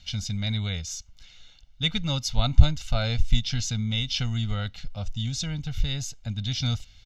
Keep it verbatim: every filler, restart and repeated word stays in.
functions in many ways. Liquid Notes one point five features a major rework of the user interface and additional